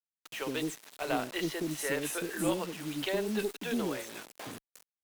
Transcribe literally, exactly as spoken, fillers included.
perturbé à la S N C F lors du week-end de Noël.